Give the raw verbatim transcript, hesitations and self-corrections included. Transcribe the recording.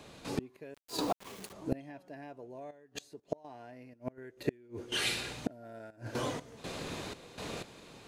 because they have to have a large supply in order to uh,